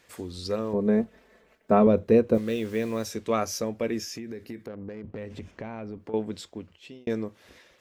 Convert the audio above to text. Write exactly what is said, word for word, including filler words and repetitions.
fusão, né? Tava até também vendo uma situação parecida aqui também, perto de casa, o povo discutindo.